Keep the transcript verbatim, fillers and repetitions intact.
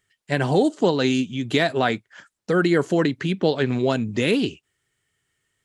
And hopefully you get like thirty or forty people in one day.